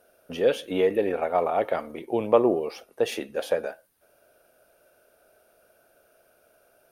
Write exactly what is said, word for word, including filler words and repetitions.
monges i ella li regala a canvi un valuós teixit de seda.